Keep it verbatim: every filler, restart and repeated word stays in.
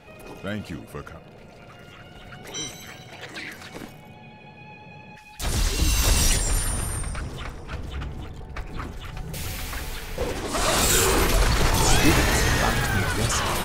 Thank you for coming. Spirits back me guessing.